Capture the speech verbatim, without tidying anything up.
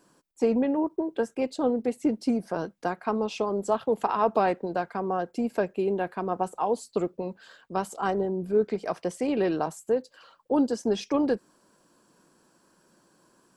zehn Minuten, das geht schon ein bisschen tiefer. Da kann man schon Sachen verarbeiten, da kann man tiefer gehen, da kann man was ausdrücken, was einem wirklich auf der Seele lastet. Und es eine Stunde